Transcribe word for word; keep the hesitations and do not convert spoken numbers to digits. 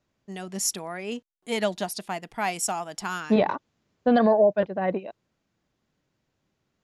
know the story, it'll justify the price all the time. Yeah. Then they're more open to the idea.